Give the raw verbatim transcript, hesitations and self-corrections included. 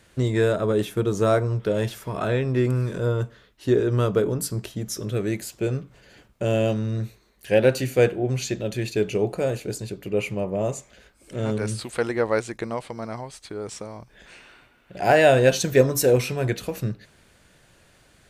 Einige, aber ich würde sagen, da ich vor allen Dingen äh, hier immer bei uns im Kiez unterwegs bin, ähm, relativ weit oben steht natürlich der Joker. Ich weiß nicht, ob du da schon mal warst. Ja, der ist Ähm, zufälligerweise genau vor meiner Haustür. Ist ja, ah ja, ja, stimmt, wir haben uns ja auch schon mal getroffen.